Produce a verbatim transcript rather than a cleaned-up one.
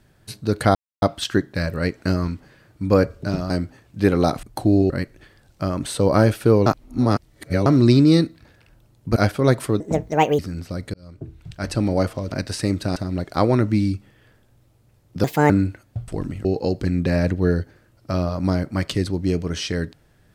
the cop strict dad, right? Um, but uh, I did a lot cool, right? Um, so I feel my I'm lenient, but I feel like for the, the right reasons. Like um, I tell my wife all at the same time, I'm like I want to be the fun for me, open dad where uh, my my kids will be able to share